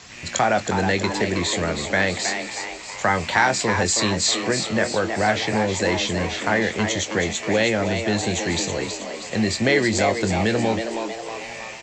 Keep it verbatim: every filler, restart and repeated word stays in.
caught up in the negativity surrounding banks. Frown Castle has seen Sprint network rationalization and higher interest rates weigh on the business recently, and this may result in minimal